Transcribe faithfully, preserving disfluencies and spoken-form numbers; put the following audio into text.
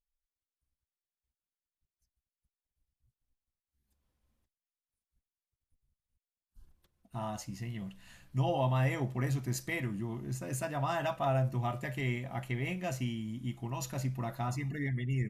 Ah, sí, señor. No, Amadeo, por eso te espero. Yo, esta, esta llamada era para antojarte a que, a que vengas y, y conozcas y por acá siempre bienvenido.